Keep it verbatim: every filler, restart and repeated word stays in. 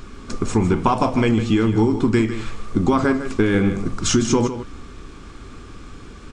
from the pop-up menu here, go to the, go ahead and switch over